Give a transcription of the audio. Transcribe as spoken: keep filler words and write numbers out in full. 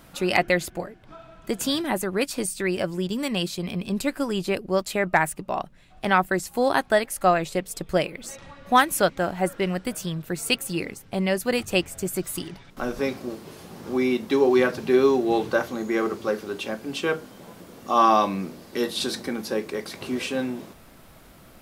at their sport. The team has a rich history of leading the nation in intercollegiate wheelchair basketball and offers full athletic scholarships to players. Juan Soto has been with the team for six years and knows what it takes to succeed. I think we do what we have to do. We'll definitely be able to play for the championship. Um, it's just going to take execution.